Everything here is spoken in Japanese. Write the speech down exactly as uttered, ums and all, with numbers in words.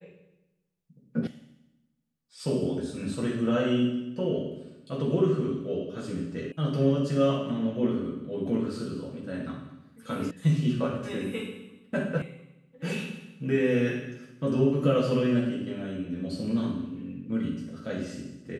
そうですね、それぐらいと、あとゴルフを始めて、あの友達があのゴルフをゴルフするぞみたいな感じで言われて、で、まあ、道具から揃えなきゃいけないんで、もうそんなん無理って高いしって